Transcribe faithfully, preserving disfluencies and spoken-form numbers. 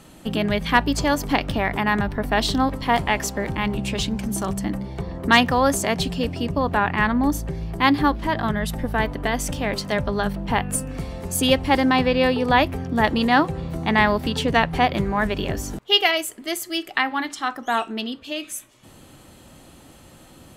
Megan with Happy Tails Pet Care, and I'm a professional pet expert and nutrition consultant. My goal is to educate people about animals and help pet owners provide the best care to their beloved pets. See a pet in my video you like? Let me know, and I will feature that pet in more videos. Hey guys, this week I want to talk about mini pigs.